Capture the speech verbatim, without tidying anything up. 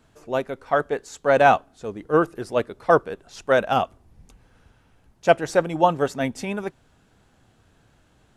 like a carpet spread out. So the earth is like a carpet spread out. Chapter seventy-one, verse nineteen of the